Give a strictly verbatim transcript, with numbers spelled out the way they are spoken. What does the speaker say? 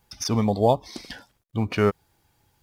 c'est au même endroit. Donc euh,